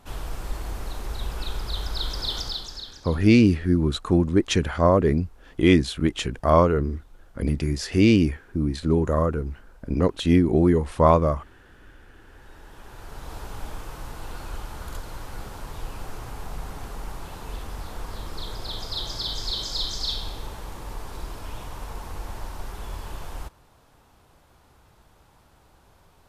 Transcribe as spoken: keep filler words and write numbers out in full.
For he who was called Richard Harding is Richard Arden, and it is he who is Lord Arden, and not you or your father.